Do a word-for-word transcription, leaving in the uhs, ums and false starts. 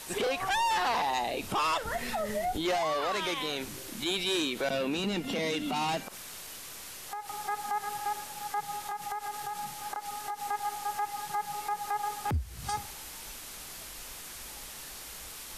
Big flag! Pop! Yo, what a good game. G G, bro. Me and him carried five.